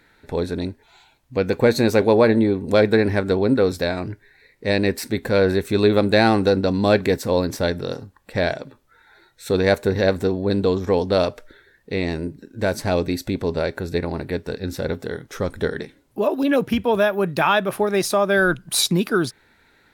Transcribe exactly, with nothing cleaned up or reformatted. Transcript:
poisoning. But the question is like, well, why didn't you, why didn't you have the windows down? And it's because if you leave them down, then the mud gets all inside the cab. So they have to have the windows rolled up. And that's how these people die, because they don't want to get the inside of their truck dirty. Well, we know people that would die before they saw their sneakers.